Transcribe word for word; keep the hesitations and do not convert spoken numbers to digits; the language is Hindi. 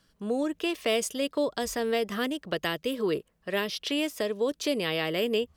मूर के फैसले को असंवैधानिक बताते हुए राष्ट्रीय सर्वोच्च न्यायालय ने